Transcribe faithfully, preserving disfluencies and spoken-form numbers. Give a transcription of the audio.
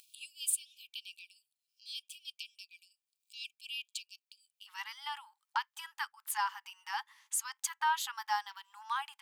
ಯುವ ಸಂಘಟನೆಗಳು, ಮಾಧ್ಯಮ ತಂಡಗಳು, ಕಾರ್ಪೊರೇಟ್ ಜಗತ್ತು ಇವರೆಲ್ಲರೂ ಅತ್ಯಂತ ಉತ್ಸಾಹದಿಂದ ಸ್ವಚ್ಛತಾ ಶ್ರಮದಾನವನ್ನು ಮಾಡಿದರು.